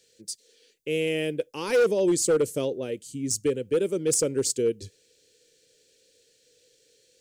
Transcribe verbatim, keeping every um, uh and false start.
And I have always sort of felt like he's been a bit of a misunderstood